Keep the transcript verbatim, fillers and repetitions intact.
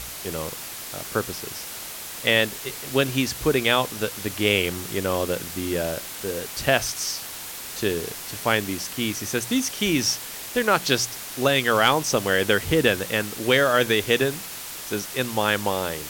you know, uh, purposes. And it, when he's putting out the, the game, you know, the the uh, the tests to to find these keys, he says these keys, they're not just laying around somewhere, they're hidden. And where are they hidden? He says, in my mind.